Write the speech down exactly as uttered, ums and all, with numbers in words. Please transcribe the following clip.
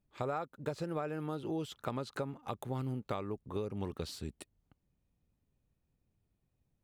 ہلاک گژھَن والٮ۪ن منٛز اوس کم از کم اکۄہُ ہَن ہُنٛد تعلُق غٲر مُلکَس سۭتۍ۔